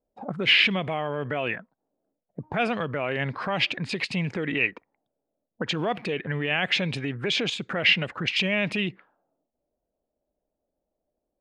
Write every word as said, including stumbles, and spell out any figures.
of the Shimabara Rebellion, a peasant rebellion crushed in sixteen thirty-eight, which erupted in reaction to the vicious suppression of Christianity